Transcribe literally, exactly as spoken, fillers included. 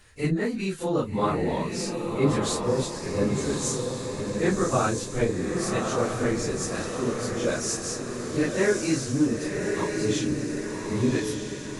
It may be full of monologues, interspersed cadences, improvised preludes, and short phrases as Philip suggests. Yet there is unity in composition, unity